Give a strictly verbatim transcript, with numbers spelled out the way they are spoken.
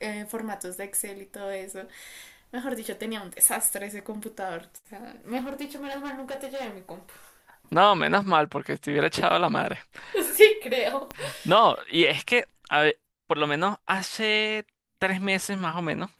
eh, formatos de Excel y todo eso. Mejor dicho, tenía un desastre ese computador. O sea, mejor dicho, menos mal nunca te llevé mi compu. No, menos mal, porque te hubiera echado la madre. Sí, creo. No, y es que, a ver, por lo menos hace tres meses más o menos,